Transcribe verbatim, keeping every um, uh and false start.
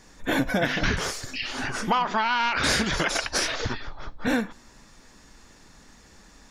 Marfa!